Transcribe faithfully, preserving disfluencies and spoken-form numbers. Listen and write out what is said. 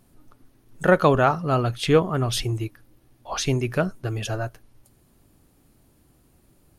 Recaurà l'elecció en el síndic, o síndica de més edat.